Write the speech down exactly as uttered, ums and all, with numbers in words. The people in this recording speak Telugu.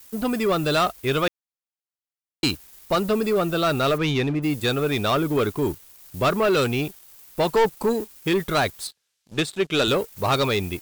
పంతొమ్మిది వందల ఇరవై పంతొమ్మిది వందల నలభై ఎనిమిది జనవరి నాలుగు వరకు బర్మాలోని పకోక్కు హిల్ ట్రాక్ట్స్ డిస్ట్రిక్ట్లలో భాగమైంది.